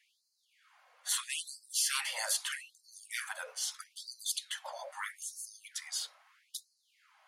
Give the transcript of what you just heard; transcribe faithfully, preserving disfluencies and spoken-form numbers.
So the C T has to evidence to cooperate with authorities.